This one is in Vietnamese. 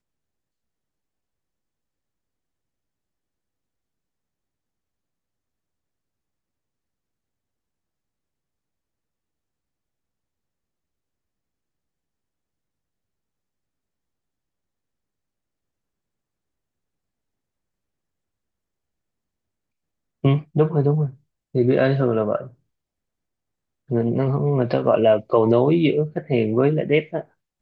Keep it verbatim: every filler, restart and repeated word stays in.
Ừ, đúng rồi, đúng rồi, thì bị ảnh hưởng là vậy. Người, nó- người ta gọi là cầu nối giữa khách hàng với lại dev á.